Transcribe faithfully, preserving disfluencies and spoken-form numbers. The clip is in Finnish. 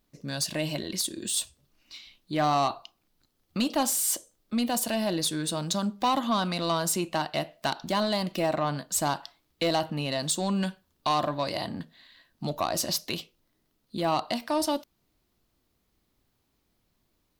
myös rehellisyys. Ja mitäs, mitäs rehellisyys on? Se on parhaimmillaan sitä, että jälleen kerran sä elät niiden sun arvojen mukaisesti. Ja ehkä osaat